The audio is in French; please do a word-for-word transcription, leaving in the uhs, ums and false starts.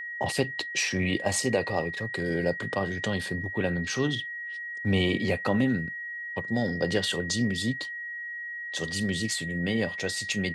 En fait, je suis assez d'accord avec toi que la plupart du temps, il fait beaucoup la même chose, mais il y a quand même, franchement, on va dire sur dix musiques, sur dix musiques, c'est l'une meilleure. Tu vois, si tu mets